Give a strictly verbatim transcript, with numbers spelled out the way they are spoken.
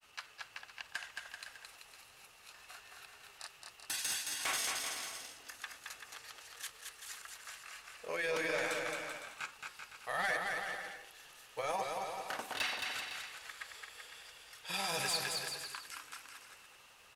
Oh yeah, look at that. All right. Well, ah, this is